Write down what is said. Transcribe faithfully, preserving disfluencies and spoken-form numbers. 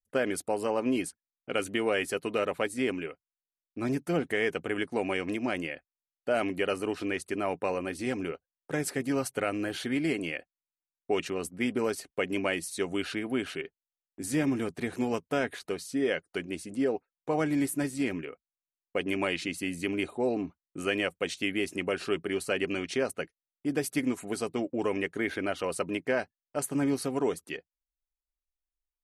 местами сползала вниз, разбиваясь от ударов о землю. Но не только это привлекло мое внимание. Там, где разрушенная стена упала на землю, происходило странное шевеление. Почва вздыбилась, поднимаясь все выше и выше. Землю тряхнуло так, что все, кто не сидел, повалились на землю. Поднимающийся из земли холм, заняв почти весь небольшой приусадебный участок и достигнув высоту уровня крыши нашего особняка, остановился в росте.